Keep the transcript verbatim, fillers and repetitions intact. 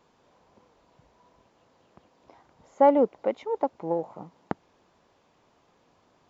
салют почему так плохо